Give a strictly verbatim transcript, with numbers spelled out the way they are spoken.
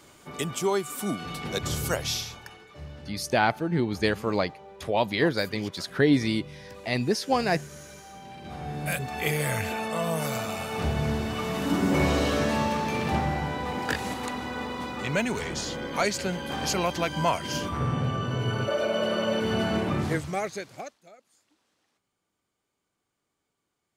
Enjoy food that's fresh. Matthew Stafford, who was there for like twelve years, I think, which is crazy. And this one, I... And air. Oh. In many ways, Iceland is a lot like Mars. If Mars had hot tubs...